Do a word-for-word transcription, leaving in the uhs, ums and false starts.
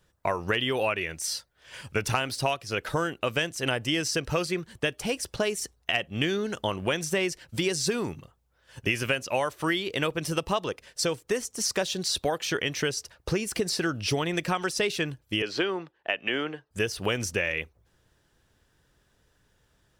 Our radio audience. The Times Talk is a current events and ideas symposium that takes place at noon on Wednesdays via Zoom. These events are free and open to the public, so if this discussion sparks your interest, please consider joining the conversation via Zoom at noon this Wednesday.